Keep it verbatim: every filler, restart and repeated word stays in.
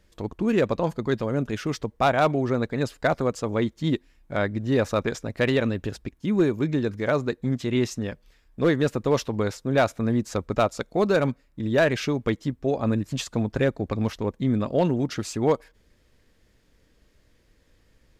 структуре, а потом в какой-то момент решил, что пора бы уже наконец вкатываться в ай ти, где, соответственно, карьерные перспективы выглядят гораздо интереснее. Ну и вместо того, чтобы с нуля становиться, пытаться кодером, Илья решил пойти по аналитическому треку, потому что вот именно он лучше всего